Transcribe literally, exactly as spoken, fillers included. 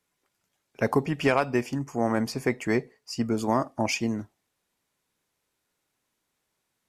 La copie pirate des films pouvant même s'effectuer, si besoin, en Chine.